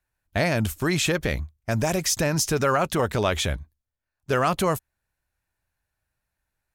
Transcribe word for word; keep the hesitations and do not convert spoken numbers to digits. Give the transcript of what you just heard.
And free shipping, and that extends to their outdoor collection. Their outdoor